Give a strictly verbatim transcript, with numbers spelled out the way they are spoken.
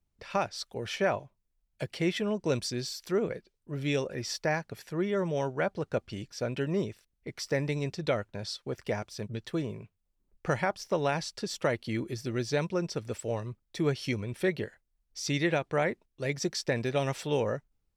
husk or shell. Occasional glimpses through it reveal a stack of three or more replica peaks underneath, extending into darkness with gaps in between. Perhaps the last to strike you is the resemblance of the form to a human figure. Seated upright, legs extended on a floor,